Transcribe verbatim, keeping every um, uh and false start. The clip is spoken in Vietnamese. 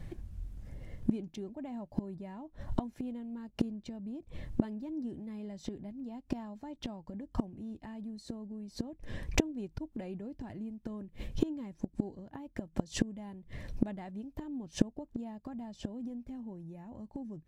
Viện trưởng của Đại học Hồi giáo, ông Finan Makin cho biết bằng danh dự này là sự đánh giá cao vai trò của Đức Hồng Y Ayuso Guisot trong việc thúc đẩy đối thoại liên tôn khi Ngài phục vụ ở Ai Cập và Sudan, và đã viếng thăm một số quốc gia có đa số dân theo Hồi giáo ở khu vực